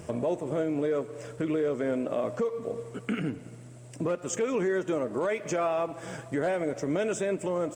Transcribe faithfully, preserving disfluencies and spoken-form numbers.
both of whom live who live in uh, Cookeville. But the school here is doing a great job. You're having a tremendous influence